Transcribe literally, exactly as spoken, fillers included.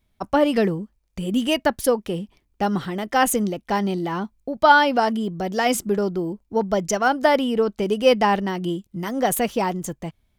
ಅಪರಿಗಳು ತೆರಿಗೆ ತಪ್ಸೋಕೆ ತಮ್ ಹಣಕಾಸಿನ್ ಲೆಕ್ಕನೆಲ್ಲ ಉಪಾಯ್ವಾಗಿ ಬದ್ಲಾಯಿಸ್ಬಿಡೋದು ಒಬ್ಬ ಜವಾಬ್ದಾರಿ ಇರೋ ತೆರಿಗೆದಾರನಾಗಿ ನಂಗ್ ಅಸಹ್ಯ ಅನ್ಸತ್ತೆ.